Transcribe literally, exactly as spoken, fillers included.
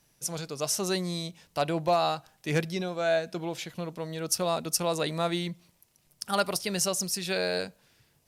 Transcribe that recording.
Samozřejmě to zasazení, ta doba, ty hrdinové, to bylo všechno pro mě docela, docela zajímavý. Ale prostě myslel jsem si, že